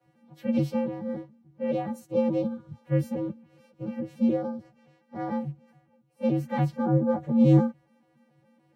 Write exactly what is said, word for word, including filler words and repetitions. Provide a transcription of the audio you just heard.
Tradition, the outstanding person in the field. I think that's probably welcome you.